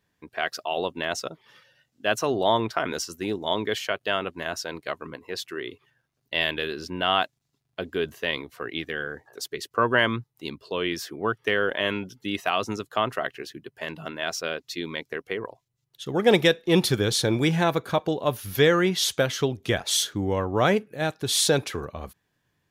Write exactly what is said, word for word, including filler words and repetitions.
impacts all of NASA. That's a long time. This is the longest shutdown of NASA in government history. And it is not a good thing for either the space program, the employees who work there, and the thousands of contractors who depend on NASA to make their payroll. So we're going to get into this, and we have a couple of very special guests who are right at the center of it.